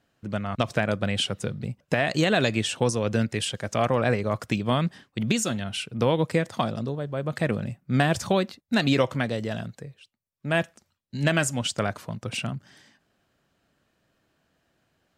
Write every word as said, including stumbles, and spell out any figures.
a naptáradban és a többi. Te jelenleg is hozol döntéseket arról elég aktívan, hogy bizonyos dolgokért hajlandó vagy bajba kerülni. Mert hogy nem írok meg egy jelentést. Mert nem ez most a legfontosabb.